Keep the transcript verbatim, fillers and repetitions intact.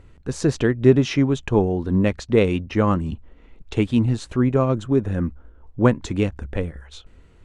The sister did as she was told, and next day Johnny, taking his three dogs with him, went to get the pears.